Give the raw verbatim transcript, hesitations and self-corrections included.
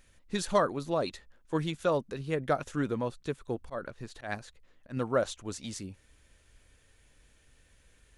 His heart was light, for he felt that he had got through the most difficult part of his task, and the rest was easy.